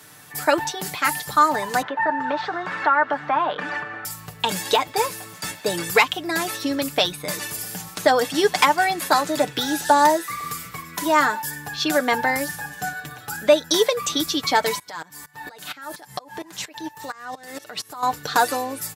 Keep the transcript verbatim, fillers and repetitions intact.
Protein-packed pollen like it's a Michelin star buffet. And get this? They recognize human faces. So if you've ever insulted a bee's buzz, yeah, she remembers. They even teach each other stuff, like how to open tricky flowers or solve puzzles.